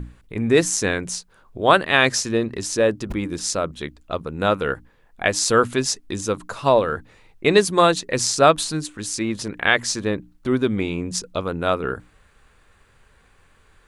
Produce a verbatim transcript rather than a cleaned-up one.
In this sense, one accident is said to be the subject of another, as surface is of color, inasmuch as substance receives an accident through the means of another.